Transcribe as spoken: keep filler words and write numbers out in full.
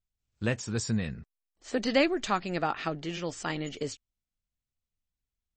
Let's listen in. So today we're talking about how digital signage is